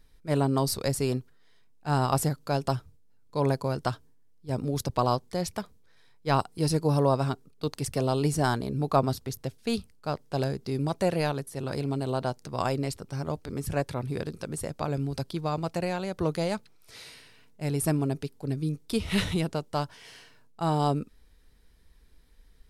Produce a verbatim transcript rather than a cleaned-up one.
Meillä on noussut esiin ää, asiakkailta, kollegoilta ja muusta palautteesta. Ja jos joku haluaa vähän tutkiskella lisää, niin mukamas piste fi kautta löytyy materiaalit. Siellä on ilmainen ladattava aineisto tähän oppimisretron hyödyntämiseen ja paljon muuta kivaa materiaalia, blogeja. Eli semmoinen pikkuinen vinkki. ja tota, ähm,